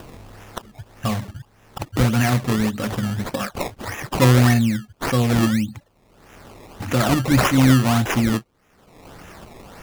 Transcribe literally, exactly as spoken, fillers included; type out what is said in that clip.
Oh, there's an outbreak I couldn't record. So then, so then, the N P C wants you